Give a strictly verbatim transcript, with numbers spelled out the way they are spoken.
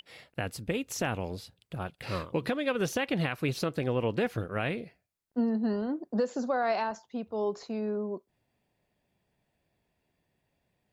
That's Bates Saddles dot com. Well, coming up in the second half, we have something a little different, right? Mm-hmm. This is where I asked people to